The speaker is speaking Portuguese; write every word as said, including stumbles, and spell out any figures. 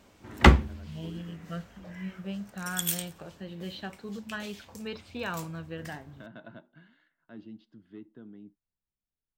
É, ele gosta de inventar, né? Gosta de deixar tudo mais comercial, na verdade. A gente vê também